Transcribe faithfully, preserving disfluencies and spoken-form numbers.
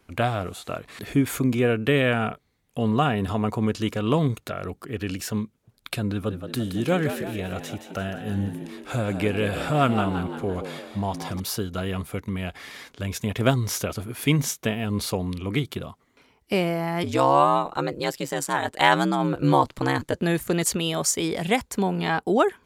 där och så där. Hur fungerar det online? Har man kommit lika långt där och är det liksom, kan det vara dyrare för er att hitta en högerhörnan på Mathems sida jämfört med längst ner till vänster? Alltså, finns det en sån logik idag? Eh, ja, men jag skulle säga så här att även om Mat på nätet nu funnits med oss i rätt många år,